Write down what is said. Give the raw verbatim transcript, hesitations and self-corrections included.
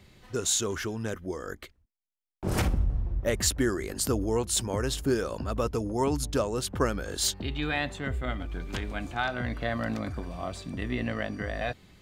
The Social Network. Experience the world's smartest film about the world's dullest premise. Did you answer affirmatively when Tyler and Cameron Winklevoss and Divya Narendra asked?